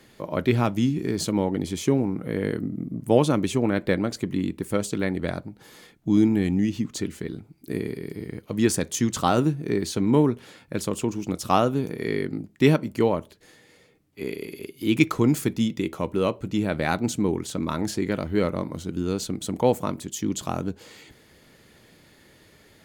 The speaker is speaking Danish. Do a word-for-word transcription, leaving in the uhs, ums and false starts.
Og det har vi som organisation. Vores ambition er, at Danmark skal blive det første land i verden uden nye H I V-tilfælde. Og vi har sat tyve tredive som mål, altså to tusind og tredive. Det har vi gjort ikke kun fordi det er koblet op på de her verdensmål, som mange sikkert har hørt om osv., som, som går frem til tyve tredive.